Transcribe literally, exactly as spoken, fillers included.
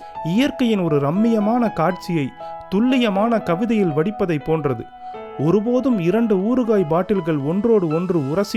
இயற்கையின் ஒரு ரம்மியமான காட்சியை துல்லியமான கவிதையில் வடிப்பதை போன்றது. ஒருபோதும் இரண்டு ஊறுகாய் பாட்டில்கள் ஒன்றோடு ஒன்று உரசி